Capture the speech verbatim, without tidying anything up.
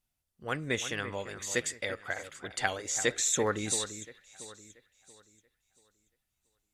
One mission involving six aircraft would tally six sorties.